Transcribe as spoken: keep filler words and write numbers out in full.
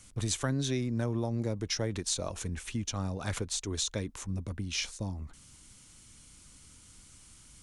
But his frenzy no longer betrayed itself in futile efforts to escape from the babiche thong.